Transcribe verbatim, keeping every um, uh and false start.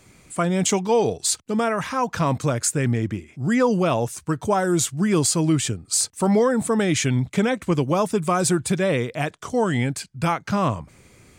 Financial goals, no matter how complex they may be. Real wealth requires real solutions. For more information, connect with a wealth advisor today at Corient dot com.